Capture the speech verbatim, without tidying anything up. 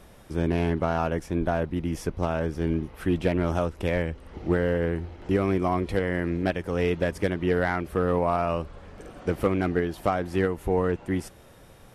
And antibiotics and diabetes supplies and free general health care. We're the only long-term medical aid that's going to be around for a while. The phone number is five zero four three